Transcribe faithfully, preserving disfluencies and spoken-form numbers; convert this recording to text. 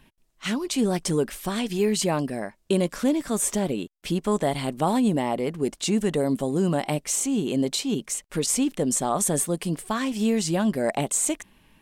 How would you like to look five years younger? In a clinical study, people that had volume added with Juvederm Voluma X C in the cheeks perceived themselves as looking five years younger at six.